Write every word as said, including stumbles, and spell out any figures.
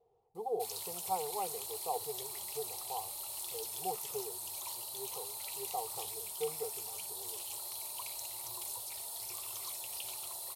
如果我们先看外媒的照片跟影片的话，呃，以莫斯科为例，其实从街道上面真的是蛮多人。